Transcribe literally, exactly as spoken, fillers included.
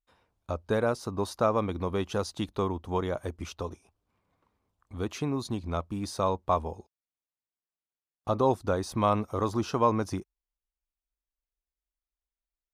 A teraz sa dostávame k novej časti, ktorú tvoria epištoly. Väčšinu z nich napísal Pavol. Adolf Deissmann rozlišoval medzi